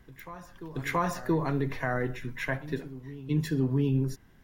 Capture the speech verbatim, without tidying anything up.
The tricycle, the tricycle undercarriage retracted into the wings